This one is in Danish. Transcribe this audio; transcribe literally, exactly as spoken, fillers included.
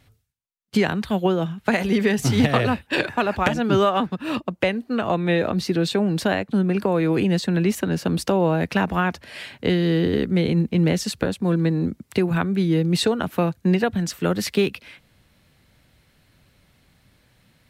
de andre rødder, var jeg lige ved at sige, holder, holder pressemøder om, og banden om, øh, om situationen, så er Knud Meldgaard jo en af journalisterne, som står og er klar parat øh, med en, en masse spørgsmål, men det er jo ham, vi øh, misunder for netop hans flotte skæg.